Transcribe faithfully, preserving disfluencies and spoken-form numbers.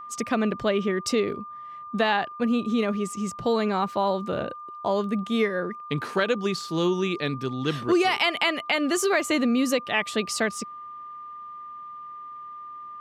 to come into play here too. That when he, you know, he's he's pulling off all of the all of the gear incredibly slowly and deliberately. Well, yeah, and and and this is where I say the music actually starts to